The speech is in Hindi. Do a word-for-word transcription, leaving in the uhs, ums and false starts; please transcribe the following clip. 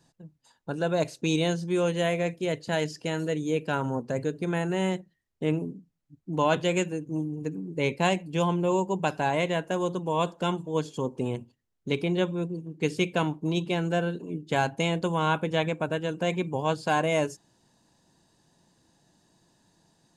मतलब एक्सपीरियंस भी हो जाएगा कि अच्छा इसके अंदर ये काम होता है, क्योंकि मैंने इन बहुत जगह दे- दे- देखा है, जो हम लोगों को बताया जाता है वो तो बहुत कम पोस्ट होती हैं, लेकिन जब किसी कंपनी के अंदर जाते हैं तो वहां पे जाके पता चलता है कि बहुत सारे ऐसे